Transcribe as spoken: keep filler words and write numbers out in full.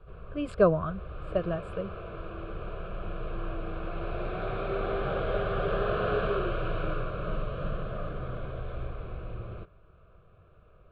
"Please go on," said Leslie.